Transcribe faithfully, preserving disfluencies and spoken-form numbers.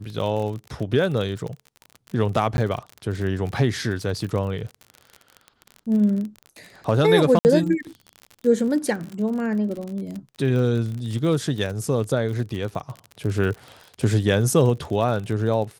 比较普遍的一种一种搭配吧，就是一种配饰在西装里。嗯，好像那个方巾有什么讲究吗？那个东西？这个一个是颜色，再一个是叠法，就是就是颜色和图案，就是要